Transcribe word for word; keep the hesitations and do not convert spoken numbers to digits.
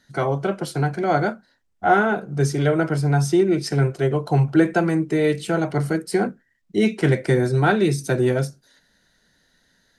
a otra persona que lo haga, a decirle a una persona así, se lo entrego completamente hecho a la perfección y que le quedes mal y estarías